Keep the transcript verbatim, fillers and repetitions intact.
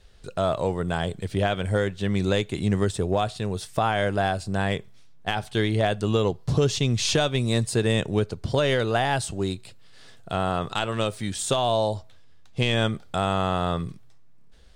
uh, overnight. If you haven't heard, Jimmy Lake at University of Washington was fired last night after he had the little pushing, shoving incident with the player last week. Um, I don't know if you saw him. Um,